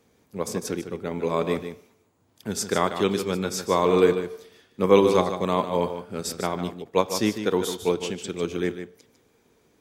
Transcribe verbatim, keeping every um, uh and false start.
vlastně celý program vlády zkrátil. My jsme dnes schválili novelu zákona o správních poplatcích, kterou společně předložili